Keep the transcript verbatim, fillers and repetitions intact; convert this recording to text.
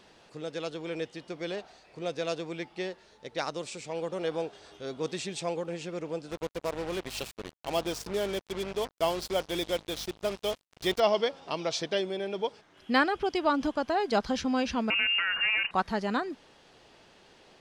খুলনা জেলা যুবলীগের নেতৃত্ব পেলে খুলনা জেলা যুবলীগকে একটি আদর্শ সংগঠন এবং গতিশীল সংগঠন হিসেবে রূপান্তরিত করতে পারবো বলে বিশ্বাস করি। আমাদের সিনিয়র নেতৃবৃন্দ, কাউন্সিলর, ডেলিগেটদের সিদ্ধান্ত যেটা হবে আমরা সেটাই মেনে নেব। নানা প্রতিবন্ধকতায় যথাসময়ে কথা জানান